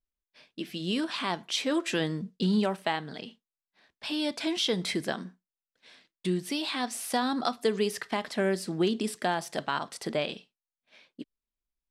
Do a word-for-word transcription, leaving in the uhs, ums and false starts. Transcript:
If you have children in your family, pay attention to them. Do they have some of the risk factors we discussed about today?